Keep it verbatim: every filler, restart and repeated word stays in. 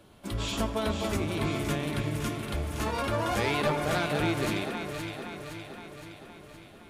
Shopper